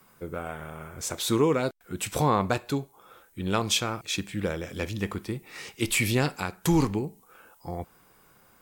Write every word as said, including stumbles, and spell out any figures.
bah, Sapsolo, là, tu prends un bateau, une lancha, je sais plus, la, la, la ville d'à côté, et tu viens à Turbo, en